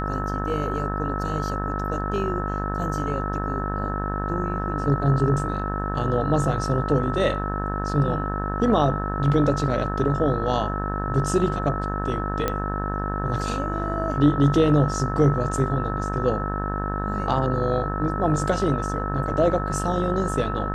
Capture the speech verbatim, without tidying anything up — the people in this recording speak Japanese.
感じで、いやこの解釈とかっていう感じでやってくるの？どういうふうにそういう感じですね。あのまさにその通りで、その、うん、今自分たちがやってる本は物理科学って言ってなんか 理, 理系のすっごい分厚い本なんですけど、はい、あのまあ、難しいんですよ。なんか大学さん、よねん生の